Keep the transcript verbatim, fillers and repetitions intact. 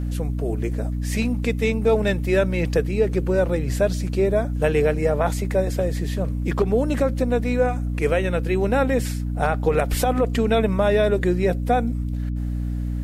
son públicas, sin que tenga una entidad administrativa que pueda revisar siquiera la legalidad básica de esa decisión. Y como única alternativa, que vayan a tribunales, a colapsar los tribunales más allá de lo que hoy día están,